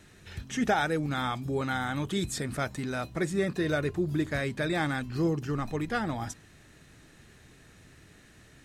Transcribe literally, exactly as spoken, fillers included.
Citare una buona notizia, infatti il Presidente della Repubblica Italiana Giorgio Napolitano ha